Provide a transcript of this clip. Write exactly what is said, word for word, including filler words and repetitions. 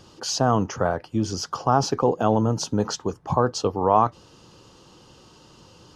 soundtrack uses classical elements mixed with parts of rock